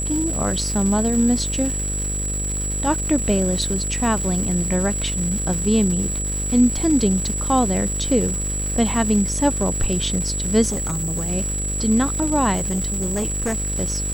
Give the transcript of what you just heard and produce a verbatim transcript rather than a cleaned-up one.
or some other mischief? Doctor Bayless was traveling in the direction of Viamede, intending to call there too, but having several patients to visit on the way, did not arrive until the late breakfast